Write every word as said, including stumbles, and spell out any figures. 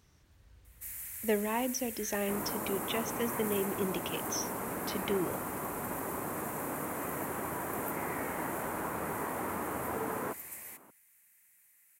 The rides are designed to do just as the name indicates, to duel.